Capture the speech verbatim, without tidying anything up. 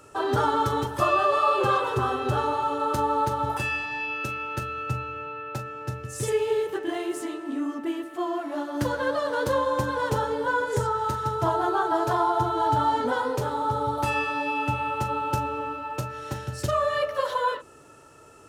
See the blazing Yule before us. La la la la la la la la la la la la la. Strike the heart.